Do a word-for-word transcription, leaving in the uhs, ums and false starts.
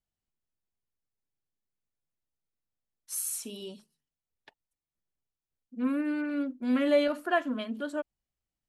Sí. Mm, me leí fragmentos